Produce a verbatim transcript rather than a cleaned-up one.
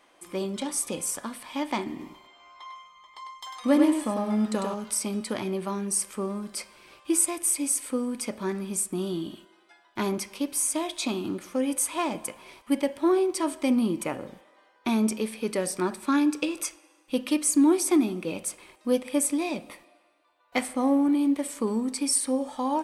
the injustice of heaven. When a foam darts into anyone's foot, he sets his foot upon his knee and keeps searching for its head with the point of the needle, and if he does not find it, he keeps moistening it with his lip. A thorn in the foot is so hard